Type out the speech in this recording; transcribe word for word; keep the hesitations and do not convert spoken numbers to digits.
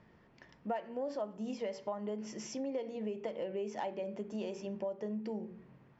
But most of these respondents similarly rated a race identity as important too.